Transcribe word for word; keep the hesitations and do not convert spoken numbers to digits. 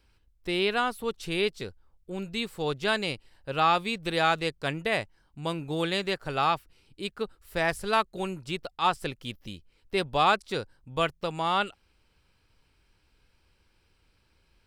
तेरां सौ छे च, उं'दी फौजा ने रावी दरेआ दे कंढै मंगोलें दे खलाफ इक फैसलाकुन जित्त हासल कीती ते बाद इच वर्तमान